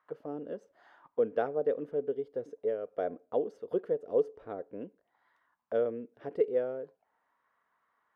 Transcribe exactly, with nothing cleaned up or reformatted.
gefahren ist. Und da war der Unfallbericht, dass er beim Aus, rückwärts ausparken, ähm, hatte er